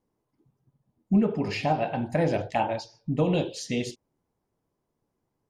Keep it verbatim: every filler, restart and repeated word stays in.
Una porxada amb tres arcades dóna accés